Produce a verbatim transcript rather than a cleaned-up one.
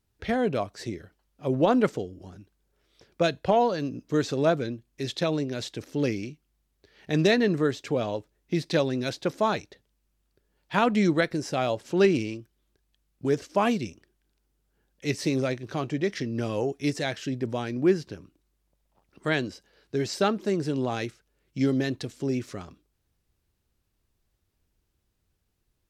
paradox here, a wonderful one. But Paul in verse eleven is telling us to flee, and then in verse twelve, he's telling us to fight. How do you reconcile fleeing with fighting? It seems like a contradiction. No, it's actually divine wisdom. Friends, there's some things in life you're meant to flee from.